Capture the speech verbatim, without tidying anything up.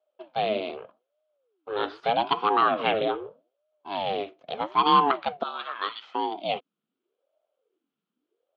Este, una serie que se llama Evangelion. Eh, esa serie más que todo es análisis y